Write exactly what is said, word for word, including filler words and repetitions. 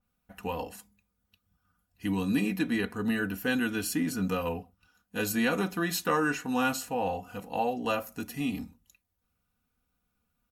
twelve. He will need to be a premier defender this season, though, as the other three starters from last fall have all left the team.